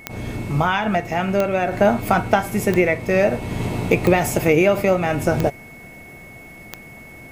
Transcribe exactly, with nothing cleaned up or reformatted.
Maar met hem doorwerken, fantastische directeur. Ik wens ze voor heel veel mensen.